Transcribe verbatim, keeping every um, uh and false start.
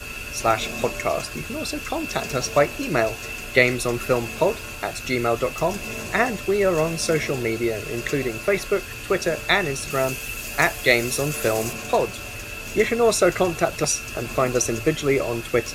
slash podcast. You can also contact us by email, gamesonfilmpod at gmail dot com, and we are on social media, including Facebook, Twitter, and Instagram at gamesonfilmpod. You can also contact us and find us individually on Twitter